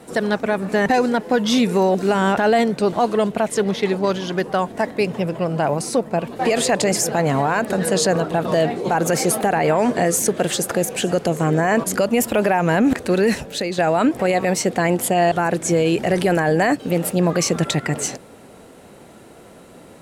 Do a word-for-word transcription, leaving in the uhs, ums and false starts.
Jestem naprawdę pełna podziwu dla talentu. Ogrom pracy musieli włożyć, żeby to tak pięknie wyglądało. Super. Pierwsza część wspaniała. Tancerze naprawdę bardzo się starają. Super wszystko jest przygotowane. Zgodnie z programem, który przejrzałam, pojawią się tańce bardziej regionalne, więc nie mogę się doczekać.